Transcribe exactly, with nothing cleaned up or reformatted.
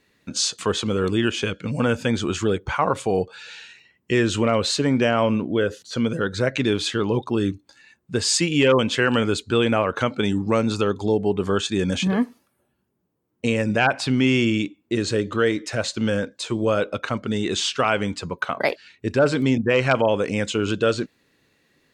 for some of their leadership. And one of the things that was really powerful is when I was sitting down with some of their executives here locally, the C E O and chairman of this billion dollar company runs their global diversity initiative. Mm-hmm. And that to me is a great testament to what a company is striving to become. Right. It doesn't mean they have all the answers. It doesn't